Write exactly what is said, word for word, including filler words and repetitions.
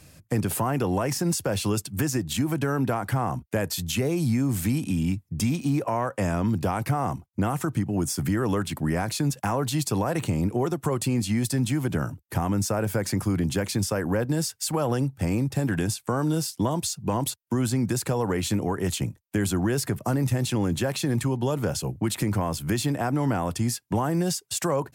And to find a licensed specialist, visit Juvederm dot com. That's J U V E D E R M dot com. Not for people with severe allergic reactions, allergies to lidocaine, or the proteins used in Juvederm. Common side effects include injection site redness, swelling, pain, tenderness, firmness, lumps, bumps, bruising, discoloration, or itching. There's a risk of unintentional injection into a blood vessel, which can cause vision abnormalities, blindness, stroke,